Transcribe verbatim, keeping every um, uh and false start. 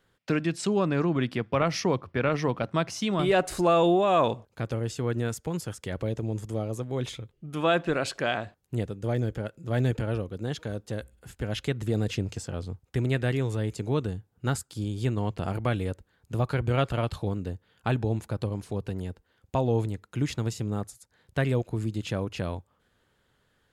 традиционной рубрике «Порошок, пирожок» от Максима. И от FlowWow, который сегодня спонсорский, а поэтому он в два раза больше. Два пирожка. Нет, это двойной, двойной пирожок. Это, знаешь, когда у тебя в пирожке две начинки сразу. Ты мне дарил за эти годы носки, енота, арбалет, два карбюратора от Хонды, альбом, в котором фото нет, половник, ключ на восемнадцать, тарелку в виде чау-чау.